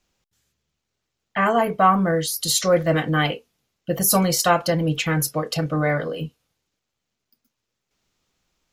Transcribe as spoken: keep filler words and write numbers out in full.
Allied bombers destroyed them at night, but this only stopped enemy transport temporarily.